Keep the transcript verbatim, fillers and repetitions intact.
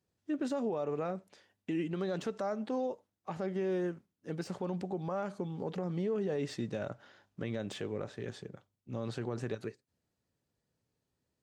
Y empecé a jugar, ¿verdad? Y no me enganchó tanto hasta que empecé a jugar un poco más con otros amigos y ahí sí ya me enganché, por así decirlo. No, no sé cuál sería tu historia.